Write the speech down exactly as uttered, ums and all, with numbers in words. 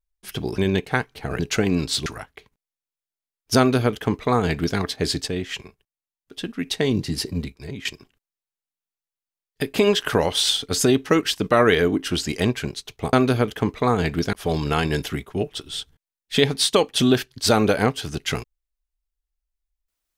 comfortable in a cat carrier in the train rack. Xander had complied without hesitation, but had retained his indignation. At King's Cross, as they approached the barrier which was the entrance to platform, Xander had complied without form nine and three quarters. She had stopped to lift Xander out of the trunk.